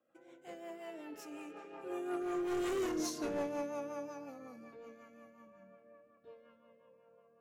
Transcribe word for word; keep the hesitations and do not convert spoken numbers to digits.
Empty room is all.